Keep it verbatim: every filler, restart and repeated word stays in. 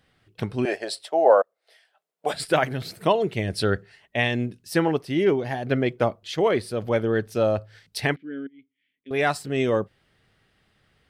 completed his tour, was diagnosed with colon cancer, and similar to you, had to make the choice of whether it's a temporary ileostomy or